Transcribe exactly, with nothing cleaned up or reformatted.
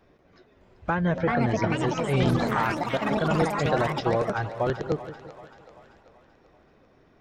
Pan-Africanism is aimed at the economic, intellectual, and political